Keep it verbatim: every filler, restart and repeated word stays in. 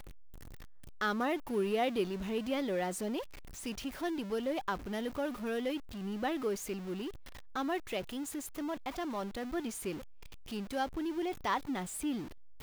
আমাৰ courier delivery দিয়া ল'ৰাজনে চিঠিখন দিবলৈ আপোনালোকৰ ঘৰলৈ তিনিবাৰ গৈছিল বুলি আমাৰ ট্ৰেকিং ছিষ্টেমত এটা মন্তব্য দিছিল কিন্তু আপুনি বোলে তাত নাছিল।